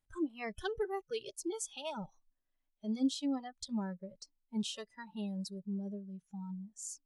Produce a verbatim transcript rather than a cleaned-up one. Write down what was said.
Come here, come directly, it's Miss Hale. And then she went up to Margaret and shook her hands with motherly fondness.